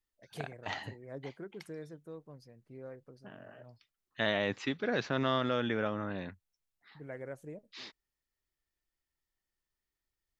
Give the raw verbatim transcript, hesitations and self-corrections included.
Qué guerra fría. Yo creo que usted debe ser todo consentido ahí por su hermano. Eh, sí, pero eso no lo libra uno de... ¿De la Guerra Fría?